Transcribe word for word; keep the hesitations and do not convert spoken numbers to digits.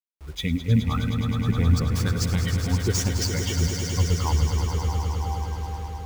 The change in time depends on the satisfaction or dissatisfaction of the common.